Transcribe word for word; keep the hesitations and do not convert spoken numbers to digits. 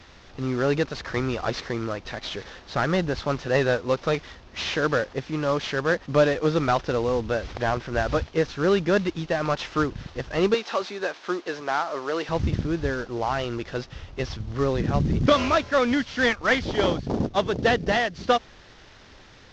and you really get this creamy ice cream like texture. So I made this one today that looked like sherbet, if you know sherbet, but it was a melted a little bit down from that. But it's really good to eat that much fruit. If anybody tells you that fruit is not a really healthy food, they're lying, because it's really healthy. The micronutrient ratios of a dead dad stuff